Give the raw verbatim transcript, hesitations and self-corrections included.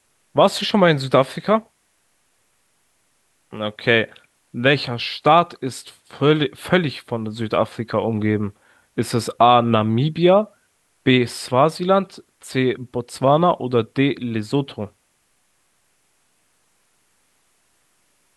Warst du schon mal in Südafrika? Okay. Welcher Staat ist völlig, völlig von Südafrika umgeben? Ist es A. Namibia, B. Swasiland, C. Botswana oder D. Lesotho?